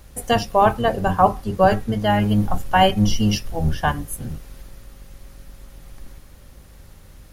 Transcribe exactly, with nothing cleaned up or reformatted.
Bester Sportler überhaupt die Goldmedaillen auf beiden Skisprungschanzen.